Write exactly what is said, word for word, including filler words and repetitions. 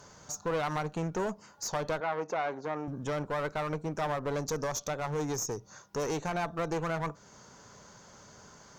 করে আমার কিন্তু ছয় টাকা হয়েছে, একজন জয়েন করার কারণে কিন্তু আমার ব্যালেন্সে দশ টাকা হয়ে গেছে। তো এখানে আপনারা দেখুন এখন